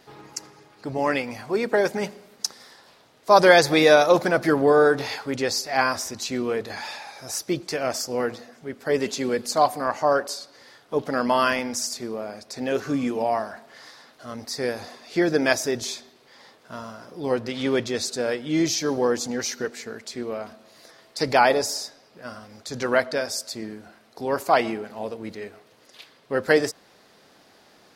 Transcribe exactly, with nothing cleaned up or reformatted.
Good morning. Will you pray with me? Father, as we uh, open up your word, we just ask that you would uh, speak to us, Lord. We pray that you would soften our hearts, open our minds to uh, to know who you are, um, to hear the message, uh, Lord, that you would just uh, use your words and your scripture to uh, to guide us, um, to direct us, to glorify you in all that we do. Lord, I pray this.